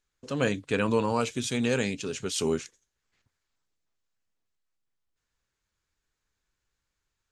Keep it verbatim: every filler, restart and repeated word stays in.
Também, querendo ou não, acho que isso é inerente das pessoas.